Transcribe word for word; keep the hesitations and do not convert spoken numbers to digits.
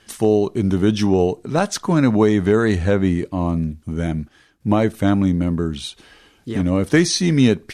full individual, that's going to weigh very heavy on them. My family members, yeah. you know, if they see me at